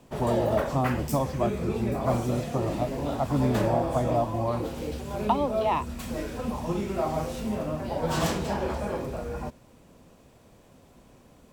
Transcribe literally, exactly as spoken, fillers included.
For uh, um, to tell us about the genes for how can we all find out more? Oh yeah.